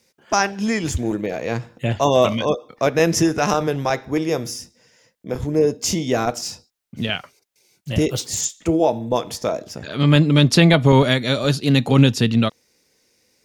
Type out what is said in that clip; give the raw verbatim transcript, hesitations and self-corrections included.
Bare en lille smule mere, ja. ja. Og, man... og, og den anden side, der har man Mike Williams med et hundrede og ti yards. Ja. ja. Det er et stort monster, altså. Ja, men man, man tænker på, at en af grundene til, at de nok